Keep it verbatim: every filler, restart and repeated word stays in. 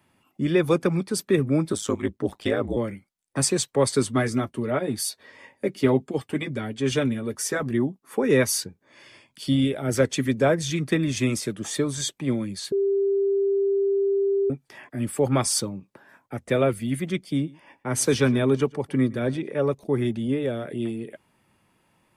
e levanta muitas perguntas sobre por que agora. As respostas mais naturais é que a oportunidade, a janela que se abriu, foi essa, que as atividades de inteligência dos seus espiões, a informação a Tel Aviv de que essa janela de oportunidade ela correria e